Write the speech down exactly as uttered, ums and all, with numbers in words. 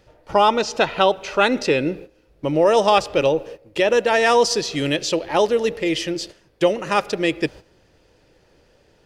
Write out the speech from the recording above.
promised to help Trenton Memorial Hospital get a dialysis unit so elderly patients don't have to make the